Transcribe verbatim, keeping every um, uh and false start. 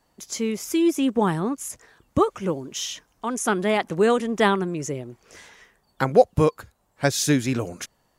to Susie Wilde's book launch on Sunday at the Wealdon Downland Museum. And what book has Susie launched?